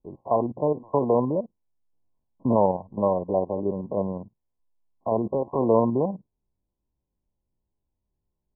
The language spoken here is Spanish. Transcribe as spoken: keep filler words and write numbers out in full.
ahorita Colombia, no, no, la verdad, bien, también. Ahorita Colombia,